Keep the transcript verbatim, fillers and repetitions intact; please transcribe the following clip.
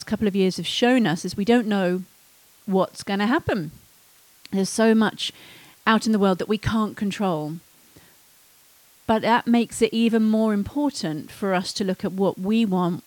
couple of years have shown us is we don't know what's going to happen. There's so much out in the world that we can't control. But that makes it even more important for us to look at what we want,